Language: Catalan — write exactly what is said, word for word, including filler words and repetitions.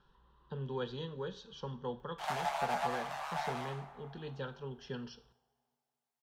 Ambdues llengües són prou pròximes per a poder fàcilment utilitzar traduccions.